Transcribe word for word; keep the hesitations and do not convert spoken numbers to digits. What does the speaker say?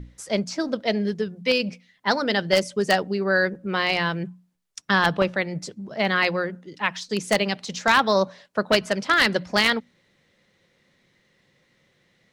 until the, and the, the big element of this was that we were, my um, uh, boyfriend and I were actually setting up to travel for quite some time. The plan